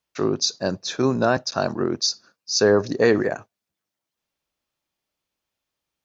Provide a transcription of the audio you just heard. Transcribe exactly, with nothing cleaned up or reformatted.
routes and two nighttime routes serve the area.